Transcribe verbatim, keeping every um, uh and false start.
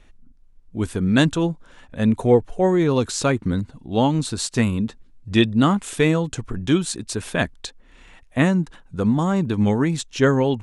with a mental and corporeal excitement long sustained, did not fail to produce its effect, and the mind of Maurice Gerald